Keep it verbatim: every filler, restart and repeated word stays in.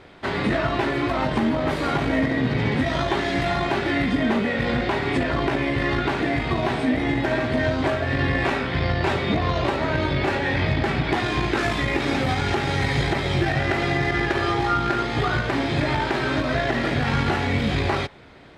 Tell me what you want from me. Tell me all the things you hear. Tell me if the people see that tell me all around me. Don't make it right. They don't want to find out.